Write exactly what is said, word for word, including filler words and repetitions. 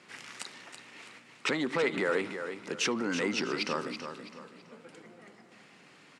Clean your plate, Gary. The children in Asia are starving.